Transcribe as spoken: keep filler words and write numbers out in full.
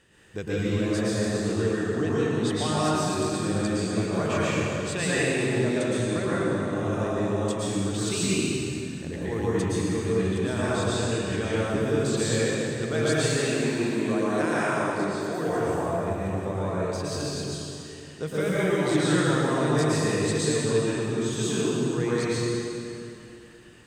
that the U S has delivered written responses to the Russia, saying that the Kremlin they want to proceed. And according to the news now, Senator John Lewis said the best thing we can do right now is fortify and provide assistance. The Federal Reserve on Wednesday said that it will soon raise